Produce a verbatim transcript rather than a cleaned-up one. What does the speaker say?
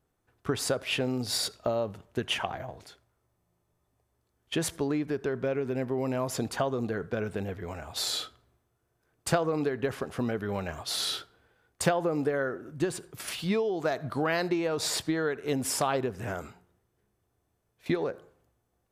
perceptions of the child. Just believe that they're better than everyone else and tell them they're better than everyone else. Tell them they're different from everyone else. Tell them they're, just fuel that grandiose spirit inside of them. Fuel it.